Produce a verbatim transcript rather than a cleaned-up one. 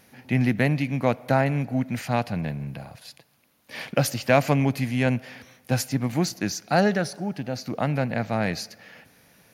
den lebendigen Gott deinen guten Vater nennen darfst. Lass dich davon motivieren, dass dir bewusst ist, all das Gute, das du anderen erweist,